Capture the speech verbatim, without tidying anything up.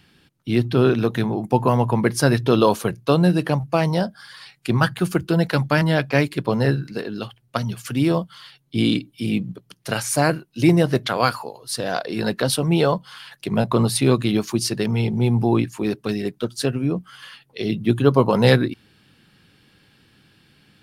y esto es lo que un poco vamos a conversar, esto de los ofertones de campaña, que más que ofertones de campaña, acá hay que poner los paños fríos y, y trazar líneas de trabajo. O sea, y en el caso mío, que me han conocido que yo fui Ceremi Minbu y fui después director Servio, eh, yo quiero proponer